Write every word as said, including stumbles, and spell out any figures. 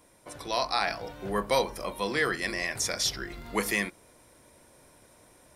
Claw Isle were both of Valyrian ancestry. Within